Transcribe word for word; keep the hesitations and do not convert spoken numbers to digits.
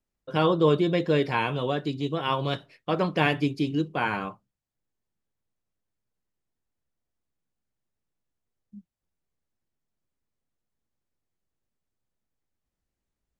เขาโดยที่ไม่เคยถามหรอกว่าจริงๆก็เอามาเขาต้องการจริงๆหรือเปล่า